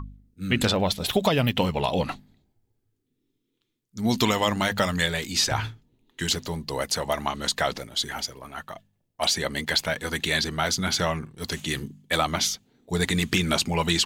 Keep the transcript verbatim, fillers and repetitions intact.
Mm. Mitä sä vastaisit? Kuka Jani Toivola on? No, mulla tulee varmaan ekana mieleen isä. Kyllä se tuntuu, että se on varmaan myös käytännössä ihan sellainen aika asia, minkä sitä jotenkin ensimmäisenä se on jotenkin elämässä kuitenkin niin pinnas. Mulla on viisi